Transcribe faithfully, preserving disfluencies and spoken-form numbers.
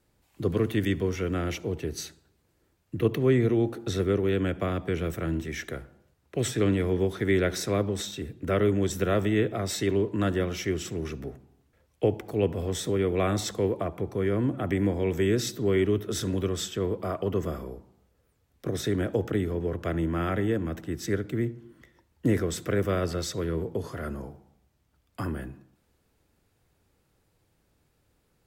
Dobrotivý Bože, náš Otec, do Tvojich rúk zverujeme pápeža Františka. Posilni ho vo chvíľach slabosti, daruj mu zdravie a silu na ďalšiu službu. Obklop ho svojou láskou a pokojom, aby mohol viesť Tvoj ľud s múdrosťou a odvahou. Prosíme o príhovor Panny Márie, Matky Cirkvi, nech ho sprevádza svojou ochranou. Amen.